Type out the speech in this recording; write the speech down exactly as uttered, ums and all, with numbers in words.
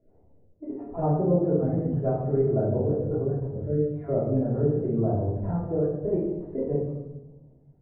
It's possible to learn at introductory level, equivalent to the first year of university level calculus-based physics.